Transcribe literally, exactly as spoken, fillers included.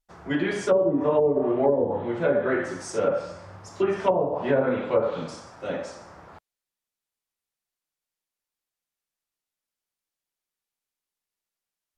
We do sell these all over the world. We've had great success. So please call if you have any questions. Thanks.